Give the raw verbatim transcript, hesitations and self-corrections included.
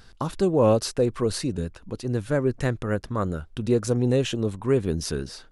Afterwards they proceeded, but in a very temperate manner, to the examination of grievances,